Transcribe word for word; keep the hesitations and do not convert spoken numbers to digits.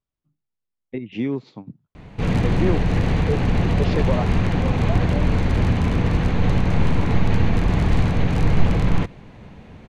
Edilson. Você viu? Você chegou lá.